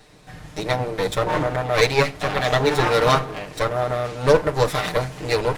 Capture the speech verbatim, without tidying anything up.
tính năng để cho nó nó, nó ấy đi ấy. Cho cái này năm nghìn rưỡi rồi đúng không? Cho nó, nó nốt nó vừa phải thôi, nhiều nốt